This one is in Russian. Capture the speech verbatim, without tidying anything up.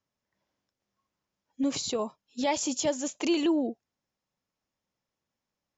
ну все я сейчас застрелю